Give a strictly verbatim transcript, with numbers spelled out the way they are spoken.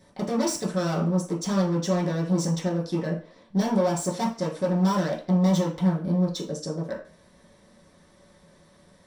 At the risk of her own was the telling rejoinder of his interlocutor, none the less effective for the moderate and measured tone in which it was delivered.